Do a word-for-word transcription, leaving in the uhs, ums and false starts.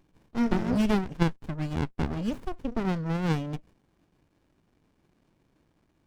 Mm-hmm. You didn't have to reopen. I used to have people online